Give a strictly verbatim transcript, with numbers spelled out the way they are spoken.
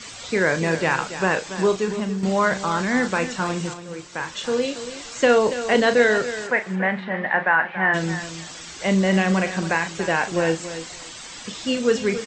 hero, no doubt, but we'll do him more honor by telling his story factually. So another quick mention about him, and then I want to come back to that, was he was